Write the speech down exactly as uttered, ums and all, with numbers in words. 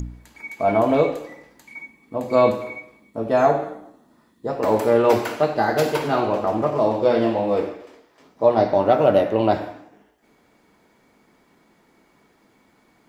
và nấu nước, nấu cơm, nấu cháo rất là ok luôn. Tất cả các chức năng hoạt động rất là ok nha mọi người. Con này còn rất là đẹp luôn này.